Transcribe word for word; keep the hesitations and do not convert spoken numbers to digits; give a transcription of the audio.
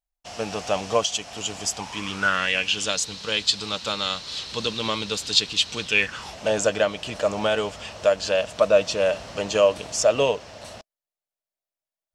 Będą tam goście, którzy wystąpili na jakże zacnym projekcie Donatana. Podobno mamy dostać jakieś płyty, zagramy kilka numerów, także wpadajcie, będzie ogień. Salut!